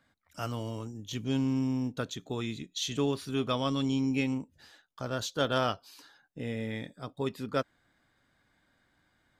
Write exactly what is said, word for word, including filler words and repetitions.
あの、自分たちこういう指導する側の人間からしたら、えーあ、こいつが